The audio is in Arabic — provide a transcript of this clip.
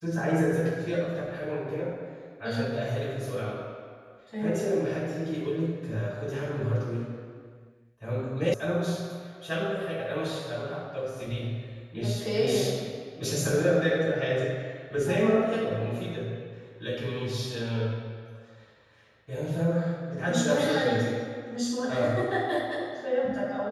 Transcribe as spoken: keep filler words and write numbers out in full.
بس عايزة تذاكري فيها أكتر حاجة ممكنة عشان إمم. تأهّلِك لسوق العمل. فأنتِ فهمتك. لمّا حد ييجي يقول لِك خُدي حاجة من hardware تمام، ماشي أنا مش مش هاعمل بيها حاجة، أنا مش هاروح أحطها في الCV مش مش أوكي. مش هاستخدمها في أي وقت من حياتي، بس هي مهارات حلوة ومفيدة، لكن مش يعني فاهمة، بتعدّي مش بيها بشوية مرهقة ل خواتيم. مش م آه. فهمتك عمو